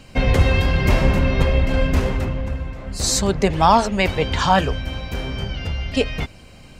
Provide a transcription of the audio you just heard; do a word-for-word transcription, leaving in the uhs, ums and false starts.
सो दिमाग में बिठा लो कि